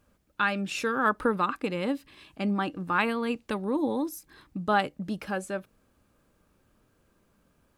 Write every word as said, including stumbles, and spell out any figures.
I'm sure are provocative and might violate the rules, but because of